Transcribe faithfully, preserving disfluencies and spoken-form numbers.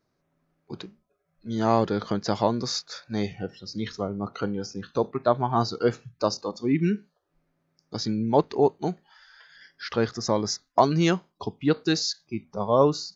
Oder, ja, oder ihr könnt es auch anders. Ne, öffnet das nicht, weil man kann das nicht doppelt aufmachen. Also öffnet das da drüben. Das in den Mod-Ordner. Streicht das alles an hier. Kopiert es. Geht da raus.